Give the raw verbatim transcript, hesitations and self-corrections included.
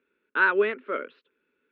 I went first.